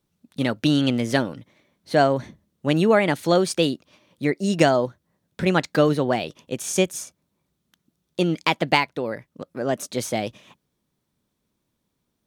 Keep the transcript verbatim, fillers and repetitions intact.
you know, being in the zone. So when you are in a flow state, your ego pretty much goes away. It sits in at the back door, let's just say.